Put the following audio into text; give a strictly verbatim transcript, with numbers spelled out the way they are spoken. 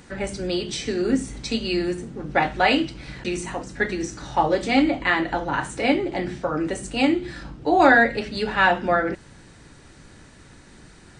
Therapist may choose to use red light. This helps produce collagen and elastin and firm the skin. Or if you have more of an